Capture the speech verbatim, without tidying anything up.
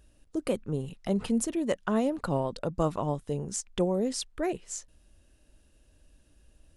Look at me and consider that I am called, above all things, Doris Brace.